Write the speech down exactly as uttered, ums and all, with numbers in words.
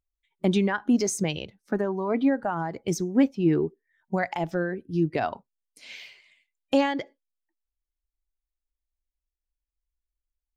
And do not be dismayed, for the Lord your God is with you wherever you go. And